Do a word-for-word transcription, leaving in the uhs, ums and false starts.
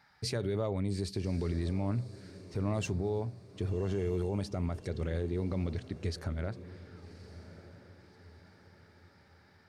Εσύ του επαγωνίζεστε τον πολιτισμό, θέλω να σου πω και θωρώ σε εγώ μες στα μάτια τώρα, γιατί εγώ κάνω τερτυπικές κάμερας.